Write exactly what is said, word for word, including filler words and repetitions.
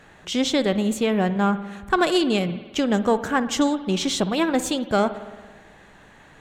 知识的那些人呢，他们一眼就能够看出你是什么样的性格。